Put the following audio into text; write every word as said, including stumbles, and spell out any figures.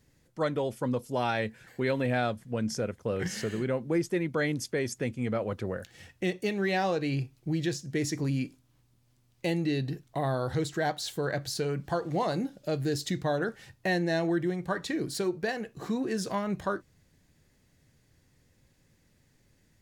Brundle from The Fly, we only have one set of clothes so that we don't waste any brain space thinking about what to wear. In, in reality, we just basically ended our host wraps for episode part one of this two-parter, and now we're doing part two. So, Ben, who is on part